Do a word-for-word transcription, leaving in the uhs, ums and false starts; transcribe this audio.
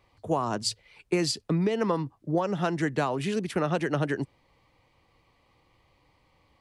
quads is a minimum one hundred dollars, usually between one hundred dollars and one hundred